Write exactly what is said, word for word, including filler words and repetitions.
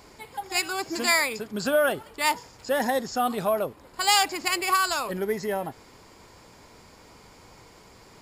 Saint Louis, Missouri. Saint Missouri? Yes. Say hi to Sandy Harlow. Hello to Sandy Harlow. In Louisiana.